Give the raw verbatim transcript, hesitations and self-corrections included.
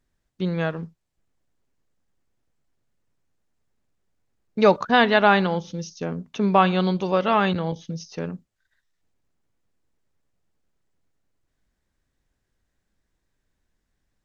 Bilmiyorum. Yok, her yer aynı olsun istiyorum. Tüm banyonun duvarı aynı olsun istiyorum.